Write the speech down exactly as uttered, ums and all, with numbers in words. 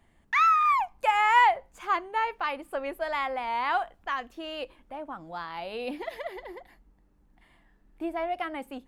แกฉันได้ไปสวิตเซอร์แลนด์แล้วตามที่ได้หวังไว้ดีใจด้วยกันหน่อยสิ